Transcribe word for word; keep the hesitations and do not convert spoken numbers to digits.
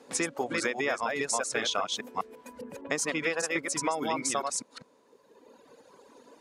Est-il pour vous aider à remplir certaines tâches? Inscrivez respectivement aux lignes cent